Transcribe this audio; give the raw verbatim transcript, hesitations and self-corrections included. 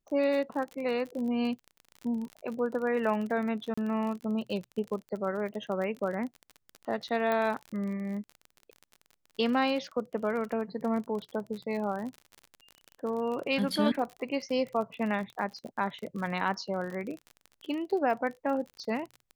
তে থাকলে তুমি উম, এ বলতে পারি লং টার্মের জন্য তুমি এফডি করতে পারো, এটা সবাই করে। তাছাড়া উম এমআইএস করতে পারো, ওটা হচ্ছে তোমার পোস্ট অফিসে হয়। তো এই দুটো আচ্ছা। সব থেকে সেফ অপশন আছে, আসে মানে আছে অলরেডি। কিন্তু ব্যাপারটা হচ্ছে